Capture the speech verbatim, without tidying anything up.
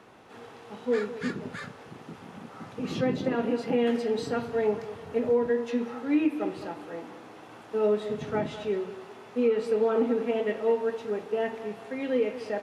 a holy people. He stretched out his hands in suffering in order to free from suffering those who trust you. He is the one who handed over to a death you freely accepted